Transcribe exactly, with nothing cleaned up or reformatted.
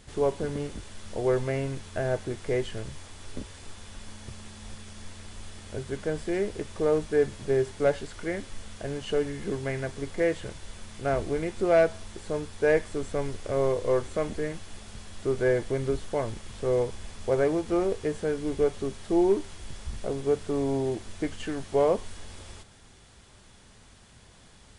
to open me our main application. As you can see, it closed the, the splash screen and it shows you your main application. Now we need to add some text or some or, or something to the Windows form. So what I will do is I will go to Tools, I will go to Picture Box,